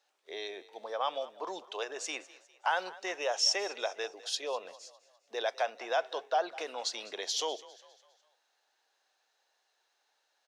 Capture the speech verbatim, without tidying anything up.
eh, como llamamos, bruto, es decir, antes de hacer las deducciones de la cantidad total que nos ingresó